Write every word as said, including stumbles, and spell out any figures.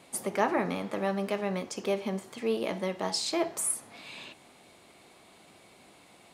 the government, the Roman government, to give him three of their best ships.